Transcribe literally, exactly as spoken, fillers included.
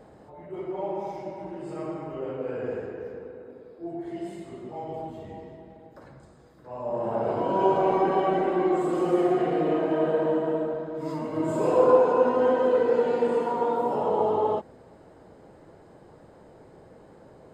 Plus devant sont tous les amours de la terre. Ô Christ, prends pitié.